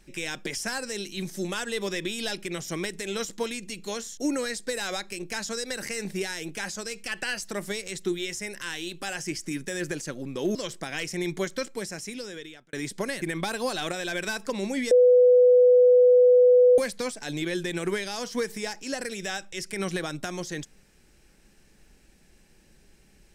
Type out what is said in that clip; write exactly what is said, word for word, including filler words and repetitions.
que a pesar del infumable vodevil al que nos someten los políticos, uno esperaba que en caso de emergencia, en caso de catástrofe, estuviesen ahí para asistirte desde el segundo uno. Os pagáis en impuestos, pues así lo debería predisponer. Sin embargo, a la hora de la verdad, como muy bien impuestos al nivel de Noruega o Suecia, y la realidad es que nos levantamos en